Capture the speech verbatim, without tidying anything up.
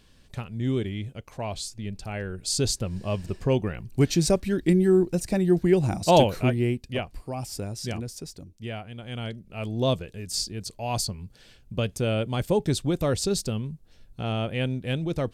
continuity across the entire system of the program, which is up your in your that's kind of your wheelhouse oh, to create I, yeah. a process yeah. and a system. Yeah, and and I I love it. It's it's awesome. But uh, my focus with our system uh, and and with our